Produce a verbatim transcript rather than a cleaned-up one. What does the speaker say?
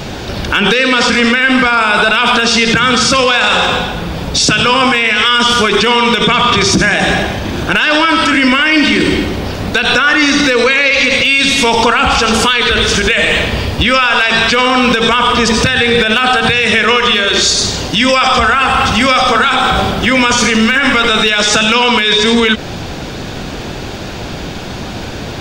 And they must remember that after she done so well, Salome asked for John the Baptist's head. And I want to remind you that that is the way it is for corruption fighters today. You are like John the Baptist telling the latter-day Herodians, you are corrupt, you are corrupt. You must remember that there are Salomes who will